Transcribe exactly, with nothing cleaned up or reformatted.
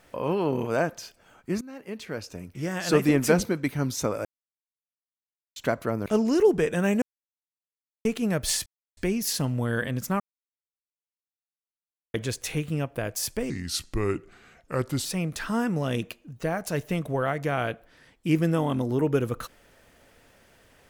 Oh, that's isn't that interesting? Yeah. So the investment becomes uh, strapped around there a little bit, and I know taking up space somewhere, and it's not like just taking up that space, but at the same time, like that's I think where I got, even though I'm a little bit of a